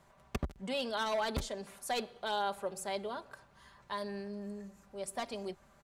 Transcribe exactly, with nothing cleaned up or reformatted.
doing our addition side uh, from side work, and we are starting with